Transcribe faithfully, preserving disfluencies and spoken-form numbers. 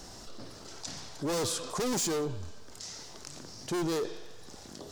was crucial to the